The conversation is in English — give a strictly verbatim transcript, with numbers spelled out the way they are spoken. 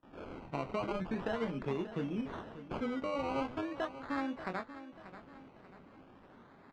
어서먼트 세븐, please. 근데 한적한 바닥